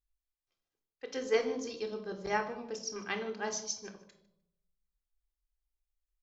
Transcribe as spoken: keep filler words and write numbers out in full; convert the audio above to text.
Bitte senden Sie Ihre Bewerbung bis zum einunddreißigsten Oktober.